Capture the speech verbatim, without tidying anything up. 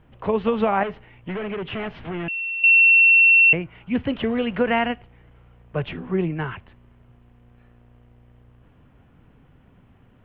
Close those eyes. You're going to get a chance for you. Okay? You think you're really good at it, but you're really not.